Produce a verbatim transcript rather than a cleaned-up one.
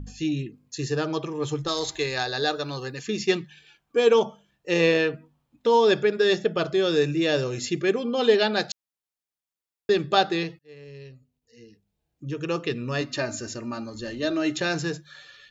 si, si se dan otros resultados que a la larga nos beneficien, pero eh, todo depende de este partido del día de hoy. Si Perú no le gana de empate, eh, eh, yo creo que no hay chances, hermanos, ya, ya no hay chances.